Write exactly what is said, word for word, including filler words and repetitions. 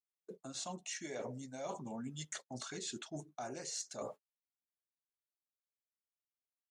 Un sanctuaire mineur dont l'unique entrée se trouve à l'est.